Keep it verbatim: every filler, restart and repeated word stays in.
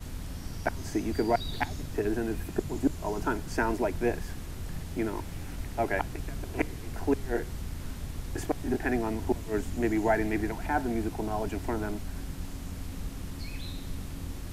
See, you could write adjectives, and it's, people do it all the time. It sounds like this, you know. Okay, clear, especially depending on whoever's maybe writing, maybe they don't have the musical knowledge in front of them.